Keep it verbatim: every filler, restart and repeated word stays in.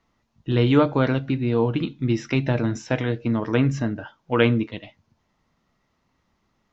Leioako errepide hori bizkaitarren zergekin ordaintzen da, oraindik ere.